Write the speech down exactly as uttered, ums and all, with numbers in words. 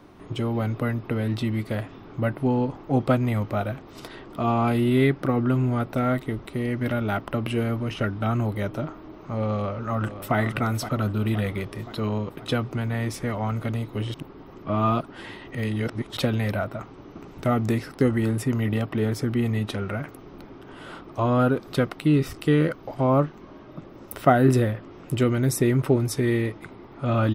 जो one point twelve G B का है, बट वो ओपन नहीं हो पा रहा है। आ, ये प्रॉब्लम हुआ था क्योंकि मेरा लैपटॉप जो है वो शट डाउन हो गया था और फाइल ट्रांसफ़र अधूरी रह गई थी। तो जब मैंने इसे ऑन करने की कोशिश आ, ये चल नहीं रहा था। तो आप देख सकते हो V L C media player से भी ये नहीं चल रहा है। और जबकि इसके और फाइल्स है जो मैंने सेम फ़ोन से